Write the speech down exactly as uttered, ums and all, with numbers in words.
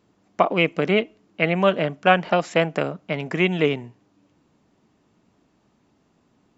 Parkway Parade Animal and Plant Health Centre and Green Lane